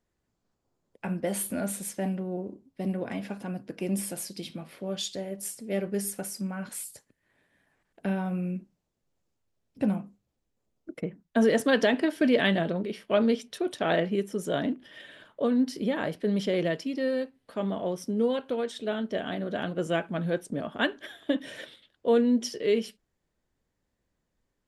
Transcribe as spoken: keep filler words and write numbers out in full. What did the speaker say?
Am besten ist es, wenn du, wenn du einfach damit beginnst, dass du dich mal vorstellst, wer du bist, was du machst. Ähm, genau. Okay. Also erstmal danke für die Einladung. Ich freue mich total, hier zu sein. Und ja, ich bin Michaela Tiede, komme aus Norddeutschland. Der eine oder andere sagt, man hört es mir auch an. Und ich